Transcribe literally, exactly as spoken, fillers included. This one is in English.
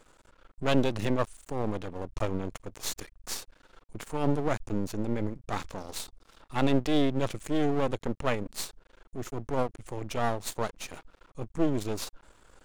rendered him a formidable opponent with the sticks, which formed the weapons in the mimic battles, and indeed not a few were the complaints which were brought before Giles Fletcher of bruises